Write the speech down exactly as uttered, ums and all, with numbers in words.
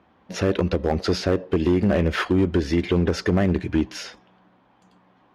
Steinzeit und der Bronzezeit belegen eine frühe Besiedlung des Gemeindegebiets.